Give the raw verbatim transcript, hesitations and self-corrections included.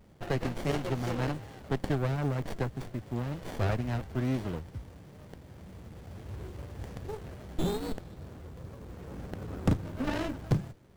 They can change the momentum, but Joelle, like Steffes before, sliding out pretty easily.